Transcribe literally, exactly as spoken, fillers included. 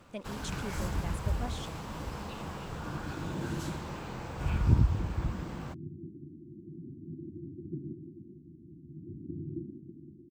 Then each pupil can ask a question.